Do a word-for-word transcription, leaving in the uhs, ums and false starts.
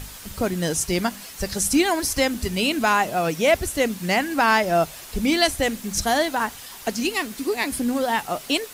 koordinerede stemmer. Så Christina, hun stemte den ene vej, og Jeppe stemte den anden vej, og Camilla stemte den tredje vej. Og de, ikke engang, de kunne ikke engang finde ud af at